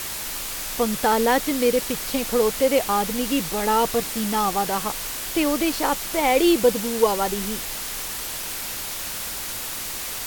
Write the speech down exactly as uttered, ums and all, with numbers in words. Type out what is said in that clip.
पंगताला च मेरे पिच्छें खड़ोते दे आदमी गी बड़ा परसीना आवा दा हा ते ओह्दे शा भैड़ी बदबू आवा दी ही।